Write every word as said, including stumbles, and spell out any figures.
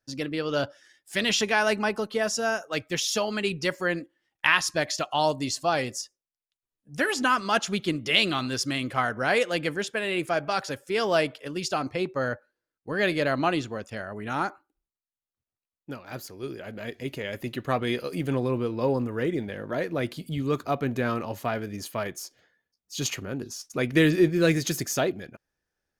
is going to be able to finish a guy like Michael Chiesa. Like, there's so many different aspects to all of these fights. There's not much we can ding on this main card, right? Like, if you're spending eighty-five bucks, I feel like, at least on paper, we're going to get our money's worth here. Are we not? No, absolutely. I, I, A K, I think you're probably even a little bit low on the rating there, right? Like, you look up and down all five of these fights. It's just tremendous. Like, there's like, it's just excitement.